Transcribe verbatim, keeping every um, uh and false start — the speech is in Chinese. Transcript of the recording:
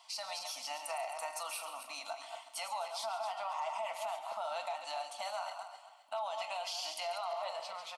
生命体征在在做出努力了。结果吃完饭之后还开始犯困，我就感觉天哪，那我这个时间浪费的是不是